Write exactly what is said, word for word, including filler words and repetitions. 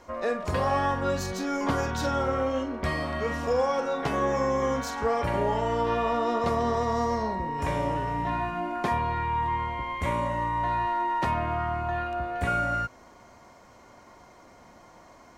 and promised to return before the moon struck one.